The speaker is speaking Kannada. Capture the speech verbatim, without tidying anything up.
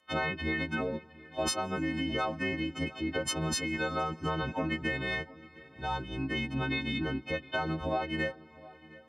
ಹೊಸಮನೆಯಲ್ಲಿ ಯಾವುದೇ ರೀತಿ ಕೀಟ ಸಮಸ್ಯೆ ಇರಲ್ಲ ಅಂತ ನಾನು ಅನ್ಕೊಂಡಿದ್ದೇನೆ. ನಾನು ಹಿಂದೆ ಇದ್ ಮನೇಲಿ ನಂಗೆ ಕೆಟ್ಟ ಅನುಭವ ಆಗಿದೆ.